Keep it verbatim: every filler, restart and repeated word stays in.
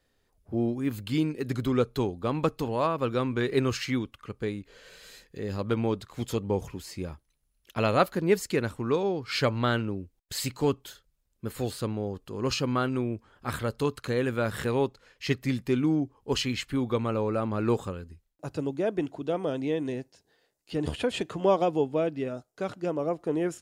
הוא הפגין את גדולתו, גם בתורה, אבל גם באנושיות, כלפי אה, הרבה מאוד קבוצות באוכלוסייה. על הרב קניבסקי אנחנו לא שמענו פסיקות מפורסמות, או לא שמענו החלטות כאלה ואחרות שטלטלו או שהשפיעו גם על העולם הלא חרדי. אתה נוגע בנקודה מעניינת, כי אני חושב שכמו הרב עובדיה, כך גם הרב קניבסקי